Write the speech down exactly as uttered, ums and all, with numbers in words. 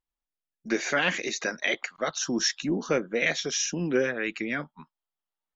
De fraach is dan ek wat soe skylge wêze sûnder rekwianten.